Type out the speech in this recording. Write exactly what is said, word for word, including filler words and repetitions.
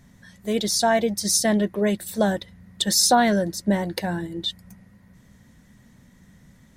They decided to send a great flood to silence mankind.